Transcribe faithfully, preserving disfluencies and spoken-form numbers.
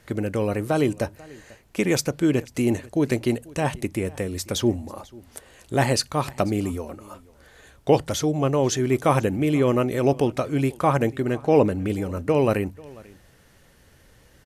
kymmenen dollarin väliltä, kirjasta pyydettiin kuitenkin tähtitieteellistä summaa, lähes kahta miljoonaa. Kohta summa nousi yli kahden miljoonan ja lopulta yli kaksikymmentäkolme miljoonan dollarin.